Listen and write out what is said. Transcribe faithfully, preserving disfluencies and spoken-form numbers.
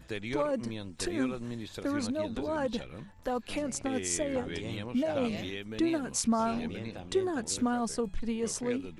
blood too. There was no blood. Thou canst not say it. Nay, do not smile. Do not smile so piteously.